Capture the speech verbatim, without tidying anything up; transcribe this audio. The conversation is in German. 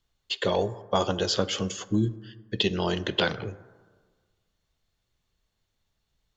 Gau waren deshalb schon früh mit den neuen Gedanken.